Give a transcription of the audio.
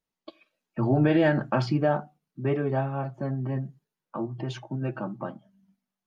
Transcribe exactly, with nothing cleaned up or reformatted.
Egun berean hasi da bero iragartzen den hauteskunde kanpaina.